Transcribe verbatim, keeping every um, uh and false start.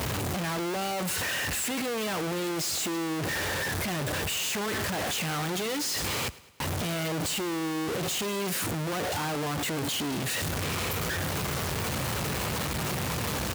And I love figuring out ways to kind of shortcut challenges and to achieve what I want to achieve.